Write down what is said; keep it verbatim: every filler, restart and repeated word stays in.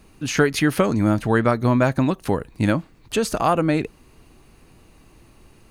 straight to your phone. You won't have to worry about going back and look for it, you know? Just to automate